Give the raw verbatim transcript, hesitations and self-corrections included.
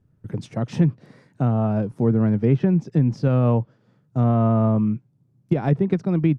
construction uh, for the renovations. And so, um, yeah, I think it's going to be